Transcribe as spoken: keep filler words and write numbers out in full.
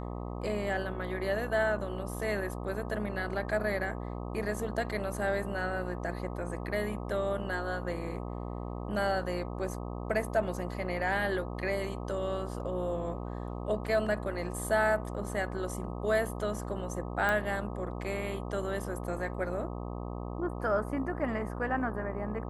eh, a la mayoría de edad o no sé, después de terminar la carrera y resulta que no sabes nada de tarjetas de crédito, nada de, nada de pues préstamos en general o créditos o, o qué onda con el S A T, o sea, los impuestos, cómo se pagan, por qué y todo eso, ¿estás de acuerdo? Justo, siento que en la escuela nos deberían de